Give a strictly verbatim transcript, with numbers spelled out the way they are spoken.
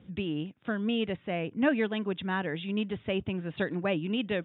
be for me to say, no, your language matters. You need to say things a certain way. You need to